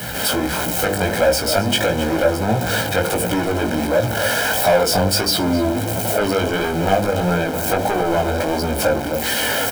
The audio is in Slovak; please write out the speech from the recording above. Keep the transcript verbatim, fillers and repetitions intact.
sú v peknej kráse, sanička je nevýrazná, jak to v prírode býva, ale samce sú ozaj nádherné, pokolované rôzne farby.